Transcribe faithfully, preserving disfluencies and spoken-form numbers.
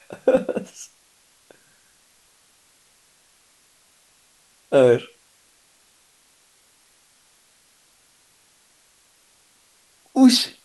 A ver, uy,